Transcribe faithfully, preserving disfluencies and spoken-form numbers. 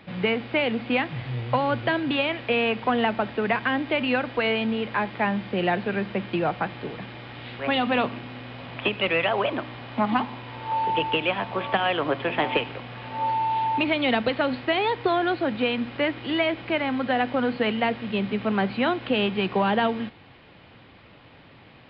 de Celsia, o también eh, con la factura anterior pueden ir a cancelar su respectiva factura. Bueno, bueno pero... Sí, pero era bueno. Ajá. Porque ¿qué les ha costado a los otros hacerlo? Mi señora, pues a usted y a todos los oyentes les queremos dar a conocer la siguiente información que llegó a la última.